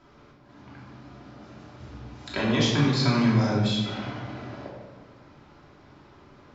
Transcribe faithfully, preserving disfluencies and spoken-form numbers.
Конечно, не сомневаюсь.